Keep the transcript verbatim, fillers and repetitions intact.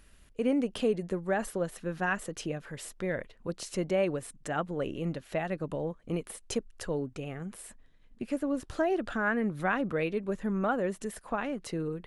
It indicated the restless vivacity of her spirit, which today was doubly indefatigable in its tiptoe dance, because it was played upon and vibrated with her mother's disquietude.